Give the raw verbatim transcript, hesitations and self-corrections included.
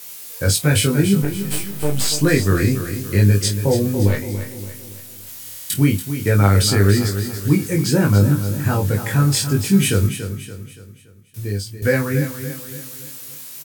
especially slavery in its own way. Week in our series, we examine how the Constitution, this very